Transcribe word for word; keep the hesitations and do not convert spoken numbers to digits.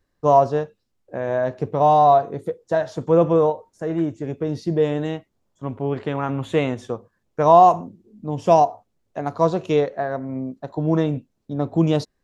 cose, eh, che però, eff- cioè, se poi dopo stai lì, ci ripensi bene, sono pure che non hanno senso. Però, non so, è una cosa che ehm, è comune in, in alcuni esseri